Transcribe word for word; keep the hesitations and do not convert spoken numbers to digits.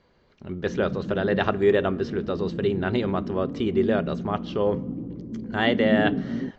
beslöt oss för det. Eller det hade vi ju redan beslutat oss för innan i och med att det var tidig lördagsmatch. Så nej, det,